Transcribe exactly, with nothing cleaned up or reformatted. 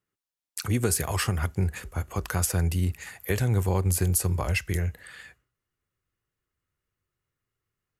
wie wir es ja auch schon hatten bei Podcastern, die Eltern geworden sind zum Beispiel.